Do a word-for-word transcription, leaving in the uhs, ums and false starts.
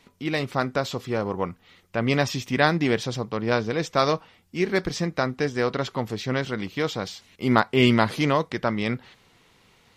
y la infanta Sofía de Borbón. También asistirán diversas autoridades del Estado y representantes de otras confesiones religiosas. Ima- e imagino que también